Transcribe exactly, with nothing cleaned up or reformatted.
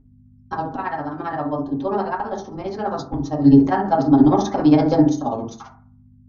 El pare, la mare o el tutor legal assumeix la responsabilitat dels menors que viatgen sols.